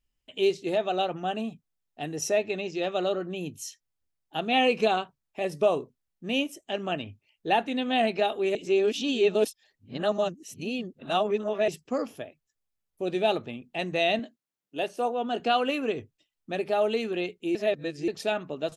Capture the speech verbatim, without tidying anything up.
is you have a lot of money, and the second is you have a lot of needs. America has both needs and money. Latin America, we have, you know, now we know it's perfect for developing. And then let's talk about Mercado Libre. Mercado Libre is the example. That's